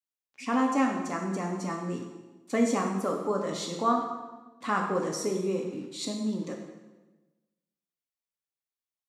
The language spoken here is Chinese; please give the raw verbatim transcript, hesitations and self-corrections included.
沙拉酱讲讲讲理，分享走过的时光，踏过的岁月与生命的